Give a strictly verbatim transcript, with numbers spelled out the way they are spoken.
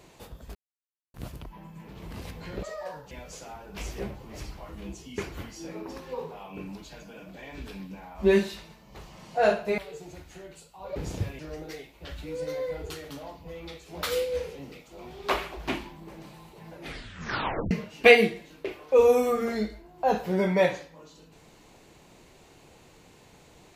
Outside of the Seattle Police Department's East Precinct, um, which has been abandoned now. Yes. Uh, Thousands of troops August in Germany, accusing the country of not paying its way in NATO. Pay. Oh, up to the mess.